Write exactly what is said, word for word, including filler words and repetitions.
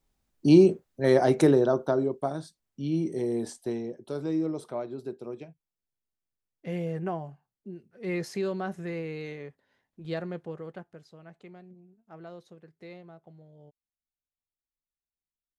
Y eh, hay que leer a Octavio Paz. Y este, ¿tú has leído Los caballos de Troya? Eh, no, n- he sido más de guiarme por otras personas que me han hablado sobre el tema, como